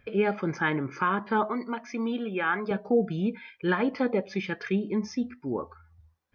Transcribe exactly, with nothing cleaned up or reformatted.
er von seinem Vater und Maximilian Jacobi, Leiter der Psychiatrie in Siegburg.